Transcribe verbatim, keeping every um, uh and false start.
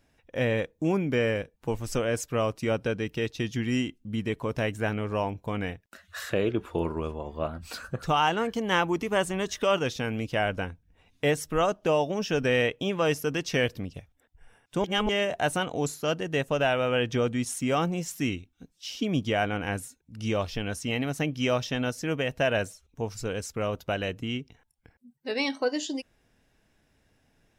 اون به پروفسور اسپراوت یاد داده که چجوری بید کتک زن رو رام کنه. خیلی پرروه واقعا. تا الان که نبودی پس اینا چیکار داشتن میکردن؟ اسپراوت داغون شده، این وایستاده چرت میگه. تو میگم که اصلا استاد دفاع در برابر جادوی سیاه نیستی. چی میگی الان از گیاهشناسی؟ یعنی مثلا گیاهشناسی رو بهتر از پروفسور اسپراوت بلدی؟ ببین خودش رو